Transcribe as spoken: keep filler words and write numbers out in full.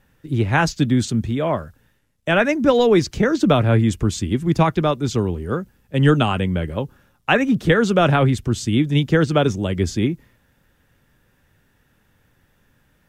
He has to do some P R. And I think Bill always cares about how he's perceived. We talked about this earlier, and you're nodding, Mego. I think he cares about how he's perceived, and he cares about his legacy.